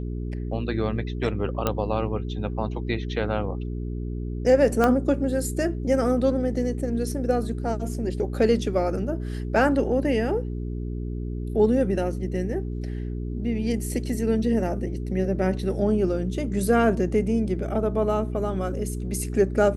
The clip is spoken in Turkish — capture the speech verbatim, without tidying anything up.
Onu da görmek istiyorum. Böyle arabalar var içinde falan. Çok değişik şeyler var. Evet, Rahmi Koç Müzesi de yine Anadolu Medeniyeti Müzesi'nin biraz yukarısında, işte o kale civarında. Ben de oraya oluyor biraz gideni. Bir yedi sekiz yıl önce herhalde gittim, ya da belki de on yıl önce. Güzeldi, dediğin gibi arabalar falan var, eski bisikletler